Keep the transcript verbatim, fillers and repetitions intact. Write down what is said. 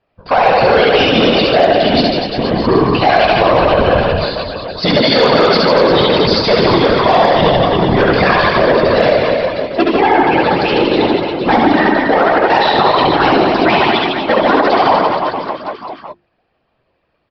Price strategies to improve cash flow dividends. C T O knows closing is schedule your call and improve your cash flow today. If you're a real estate agent, lender, or professional in finance ranch that wants to help,